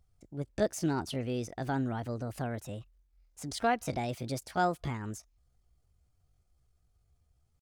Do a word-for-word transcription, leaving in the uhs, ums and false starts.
with books and arts reviews of unrivaled authority. Subscribe today for just twelve pounds.